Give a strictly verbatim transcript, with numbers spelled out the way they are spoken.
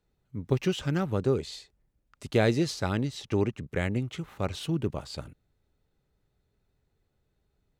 بہٕ چھس ہنا وۄدٲسۍ تکیاز سانہِ سٹورٕچ برانڈنگ چھ فرسودہ باسان۔